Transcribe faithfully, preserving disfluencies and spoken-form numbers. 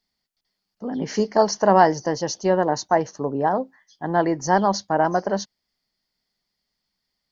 Planifica els treballs de gestió de l'espai fluvial analitzant els paràmetres